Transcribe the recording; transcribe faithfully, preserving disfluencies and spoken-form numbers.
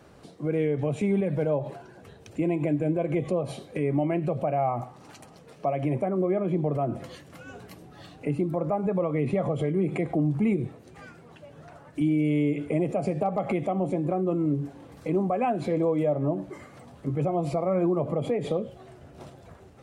breve posible, pero tienen que entender que estos eh, momentos para, para quien está en un gobierno es importante. Es importante por lo que decía José Luis, que es cumplir. Y en estas etapas que estamos entrando en, en un balance del gobierno, empezamos a cerrar algunos procesos